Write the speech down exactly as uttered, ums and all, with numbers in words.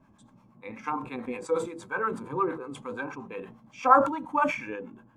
Anti-Trump campaign associates veterans of Hillary Clinton's presidential bid sharply questioned